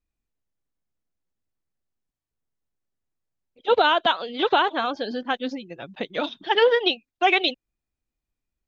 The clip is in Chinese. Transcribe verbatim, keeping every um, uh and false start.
你就把他当，你就把他想象成是他就是你的男朋友，他就是你在跟你